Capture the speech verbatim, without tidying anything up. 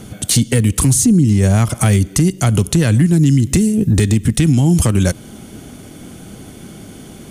qui est de trente-six milliards, a été adopté à l'unanimité des députés membres de la